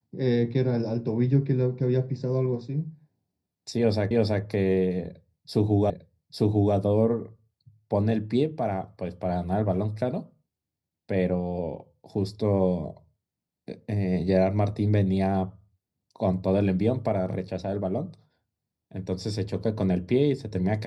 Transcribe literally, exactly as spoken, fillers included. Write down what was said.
eh, que era el, al tobillo que, le- que había pisado algo así. Sí, o sea, que, o sea, que su jugador, su jugador pone el pie para, pues, para ganar el balón, claro, pero justo eh, Gerard Martín venía con todo el envión para rechazar el balón. Entonces se choca con el pie y se termina